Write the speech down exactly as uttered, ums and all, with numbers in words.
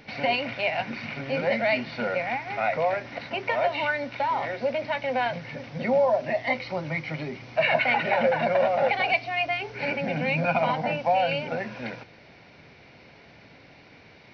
Thank you. He's right here. Hi. Card. He's got Much. the horn cell. Cheers. We've been talking about... You are an excellent maitre d'. Thank you. you Can I get you anything? Anything to drink? No, Coffee, tea? Thank you.